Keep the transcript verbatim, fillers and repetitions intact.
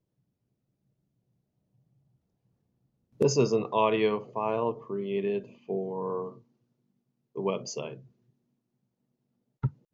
This is an audio file created for the website.